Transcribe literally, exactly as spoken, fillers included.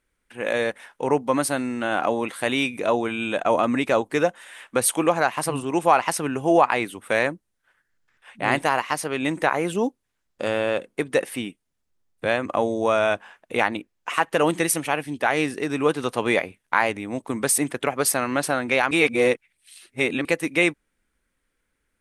آه، اوروبا مثلا او الخليج او ال... او امريكا او كده. بس كل واحد على حسب مم. ظروفه، على حسب اللي هو عايزه، فاهم؟ يعني انت ايوه. على حسب اللي انت عايزه آه، ابدأ فيه، فاهم؟ او آه، يعني حتى لو انت لسه مش عارف انت عايز ايه دلوقتي، ده طبيعي عادي. ممكن بس انت تروح، بس انا مثلا جاي عامل جاي, جاي, جاي, جاي